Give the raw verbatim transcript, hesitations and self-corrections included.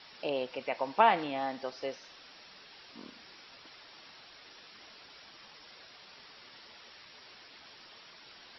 eh, que te acompaña. Entonces,